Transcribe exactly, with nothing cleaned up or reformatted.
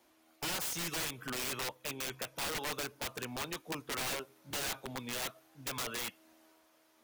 Ha sido incluido en el Catálogo del Patrimonio Cultural de la Comunidad de Madrid.